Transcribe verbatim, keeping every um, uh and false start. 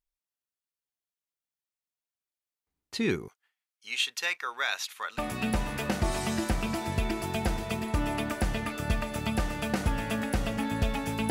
Two. You should take a rest for at least...